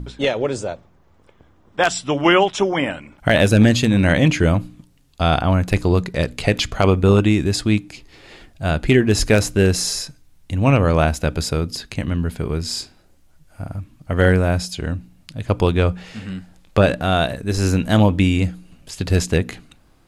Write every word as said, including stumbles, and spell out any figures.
Yeah, what is that? That's the will to win. All right, as I mentioned in our intro, uh, I want to take a look at catch probability this week. Uh, Peter discussed this in one of our last episodes. Can't remember if it was uh, our very last or a couple ago. Mm-hmm. But uh, this is an M L B statistic.